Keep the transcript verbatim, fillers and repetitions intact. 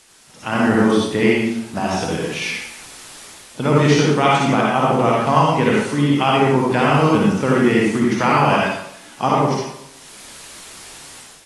I'm your host, Dave Masevich. The No Day Show is brought to you by Audible dot com. Get a free audiobook download and a thirty day free trial at Audible.